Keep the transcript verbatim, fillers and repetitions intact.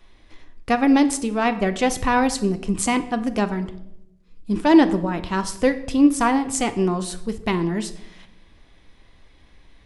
Governments derive their just powers from the consent of the governed. In front of the White House, thirteen silent sentinels with banners